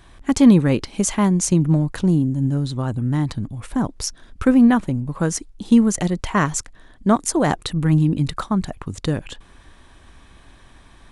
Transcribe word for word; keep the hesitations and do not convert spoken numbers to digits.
At any rate, his hands seemed more clean than those of either Manton or Phelps, proving nothing because he was at a task not so apt to bring him into contact with dirt.